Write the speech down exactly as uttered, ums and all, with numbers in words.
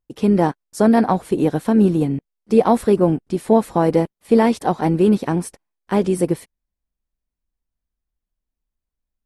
die Kinder, sondern auch für ihre Familien. Die Aufregung, die Vorfreude, vielleicht auch ein wenig Angst, all diese Gefühle